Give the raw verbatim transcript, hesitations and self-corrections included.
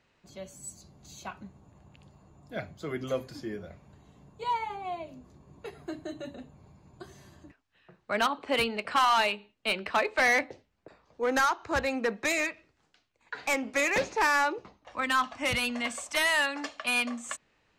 just chatting. Yeah, so we'd love to see you there. Yay! We're not putting the cow in Kuiper. We're not putting the boot in Booterstown. We're not putting the stone in